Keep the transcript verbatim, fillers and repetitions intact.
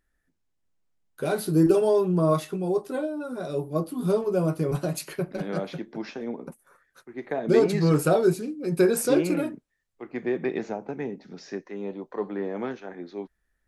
Cara, isso daí dá uma, uma- acho que uma outra, um outro ramo da matemática. Eu acho que puxa aí um. Porque, cara, é Não, bem tipo, isso. sabe assim? É interessante, né? Sim, porque vê- vê- exatamente, você tem ali o problema já resolvido.